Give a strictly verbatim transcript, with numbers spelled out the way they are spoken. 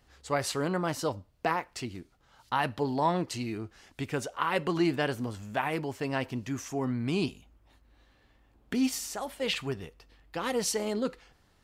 So I surrender myself back to you. I belong to you because I believe that is the most valuable thing I can do for me. Be selfish with it. God is saying, look,